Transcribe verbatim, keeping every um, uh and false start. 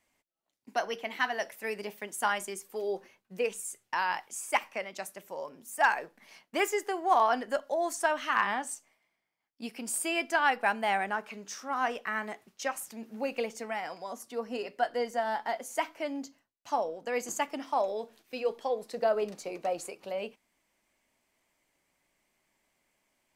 but we can have a look through the different sizes for this uh, second adjuster form. So this is the one that also has, you can see a diagram there, and I can try and just wiggle it around whilst you're here, but there's a, a second pole, there is a second hole for your poles to go into, basically.